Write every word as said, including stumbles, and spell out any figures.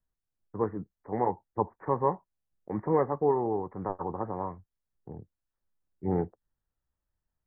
그것이 정말 겹쳐서 엄청난 사고로 된다고도 하잖아. 응, 응.